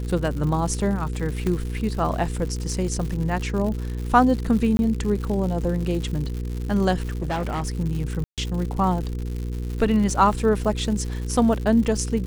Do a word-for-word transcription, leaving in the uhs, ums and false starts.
so that the master, after a few futile efforts to say something natural, found it convenient to recall another engagement, and left without asking the information required. But in his after-reflections, somewhat unjustly